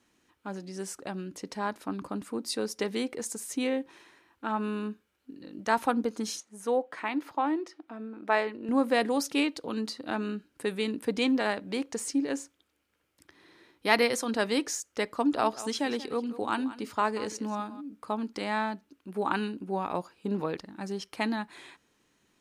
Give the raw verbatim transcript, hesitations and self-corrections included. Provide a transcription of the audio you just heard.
Also dieses ähm, Zitat von Konfuzius, der Weg ist das Ziel, ähm, davon bin ich so kein Freund, ähm, weil nur wer losgeht und ähm, für wen, für den der Weg das Ziel ist, ja, der ist unterwegs, der kommt auch, auch sicherlich, sicherlich irgendwo an. an. Die Frage, Frage ist nur, nur, kommt der wo an, wo er auch hin wollte? Also ich kenne